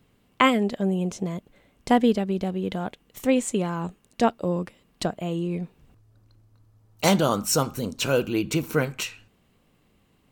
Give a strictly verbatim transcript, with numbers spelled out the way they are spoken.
and on the internet w w w dot three c r dot org dot a u. And on something totally different,